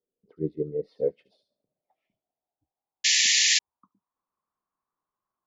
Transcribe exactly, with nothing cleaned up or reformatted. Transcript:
Resume searches.